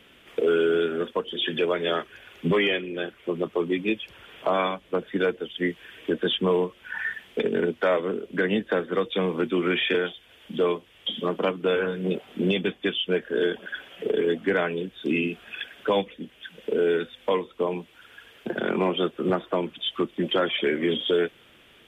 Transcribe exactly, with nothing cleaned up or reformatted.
rozpocznie się działania wojenne, można powiedzieć, a za chwilę też jesteśmy, ta granica z Rosją wydłuży się do naprawdę niebezpiecznych granic i konflikt z Polską może nastąpić w krótkim czasie, więc